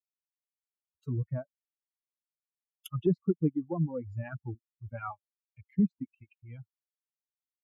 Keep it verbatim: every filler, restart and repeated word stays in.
to look at. I'll just quickly give one more example with our acoustic kick here.